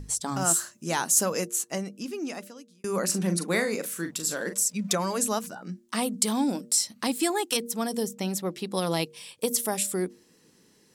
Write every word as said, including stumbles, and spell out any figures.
stance. Ugh, yeah. So it's, and even you, I feel like you are sometimes wary of fruit desserts. You don't always love them. I don't. I feel like it's one of those things where people are like, it's fresh fruit.